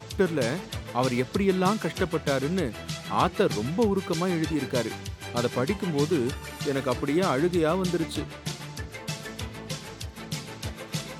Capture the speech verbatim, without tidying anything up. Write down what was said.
சாப்டர்ல அவர் எப்படியெல்லாம் கஷ்டப்பட்டாருன்னு ஆத்தர் ரொம்ப உருக்கமா எழுதியிருக்காரு. அதை படிக்கும்போது எனக்கு அப்படியே அழுகையா வந்துருச்சு.